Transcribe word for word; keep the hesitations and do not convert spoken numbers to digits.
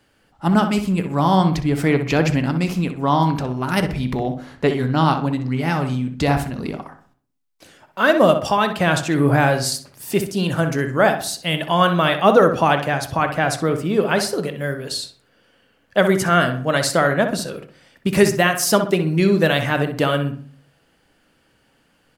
I'm not making it wrong to be afraid of judgment. I'm making it wrong to lie to people that you're not, when in reality you definitely are. I'm a podcaster who has fifteen hundred reps, and on my other podcast, Podcast Growth U, I still get nervous every time when I start an episode, because that's something new that I haven't done